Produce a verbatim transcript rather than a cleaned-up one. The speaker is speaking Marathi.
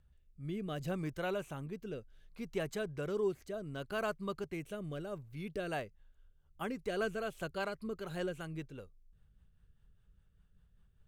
मी माझ्या मित्राला सांगितलं की त्याच्या दररोजच्या नकारात्मकतेचा मला वीट आलाय आणि त्याला जरा सकारात्मक राहायला सांगितलं.